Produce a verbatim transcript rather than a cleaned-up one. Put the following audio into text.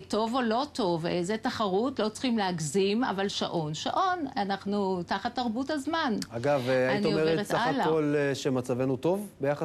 טוב או לא טוב, איזה תחרות, לא צריכים להגזים, אבל שעון, שעון, אנחנו תחת תרבות הזמן. אגב, היית אומרת סך הכל שמצבנו טוב ביחס